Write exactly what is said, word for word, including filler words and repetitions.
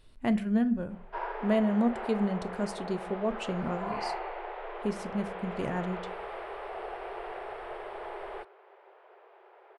And remember, men are not given into custody for watching others, he significantly added.